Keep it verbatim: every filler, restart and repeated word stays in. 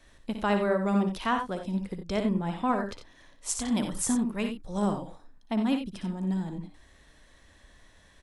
If I were a Roman Catholic and could deaden my heart, stun it with some great blow, I might become a nun.